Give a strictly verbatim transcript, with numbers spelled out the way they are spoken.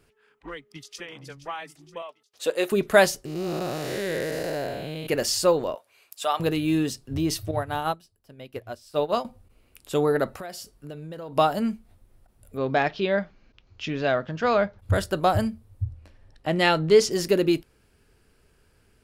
Break these chains and rise above. So if we press, get a solo. So I'm going to use these four knobs to make it a solo. So we're going to press the middle button, go back here, choose our controller, press the button, and now this is going to be